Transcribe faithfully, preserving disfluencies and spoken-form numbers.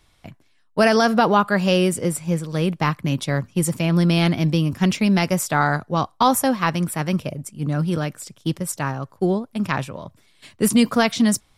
What I love about Walker Hayes is his laid-back nature. He's a family man, and being a country megastar while also having seven kids, you know he likes to keep his style cool and casual. This new collection is